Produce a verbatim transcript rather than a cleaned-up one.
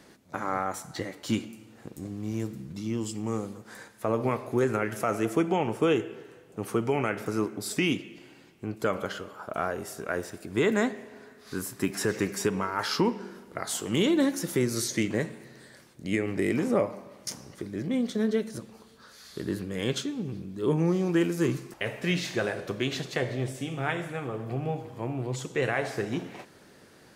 Ah, Jack. Meu Deus, mano. Fala alguma coisa na hora de fazer. Foi bom, não foi? Não foi bom na hora de fazer os fios? Então, cachorro, aí, aí você que vê, né? Você tem que, você tem que ser macho pra assumir, né? Que você fez os fios, né? E um deles, ó. Infelizmente, né, Jackson? Felizmente, deu ruim um deles aí. É triste, galera. Tô bem chateadinho assim, mas, né, mano? Vamos, vamos, vamos superar isso aí.